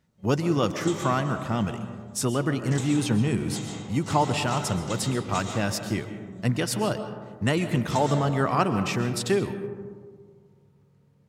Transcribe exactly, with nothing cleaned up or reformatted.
Whether you love true crime or comedy, celebrity interviews or news, you call the shots on what's in your podcast queue. And guess what? Now you can call them on your auto insurance too.